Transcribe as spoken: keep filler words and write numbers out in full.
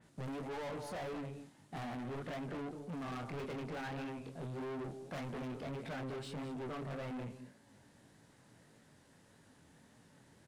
When you go outside and you're trying to uh, create any client, you trying to make any transaction, you don't have any